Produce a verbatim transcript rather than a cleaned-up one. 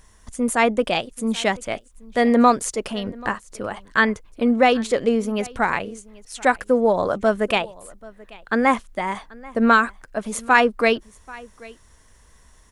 inside the gate and shut it. Then the monster came after it, and, enraged at losing his prize, struck the wall above the gate, and left there the mark of his five great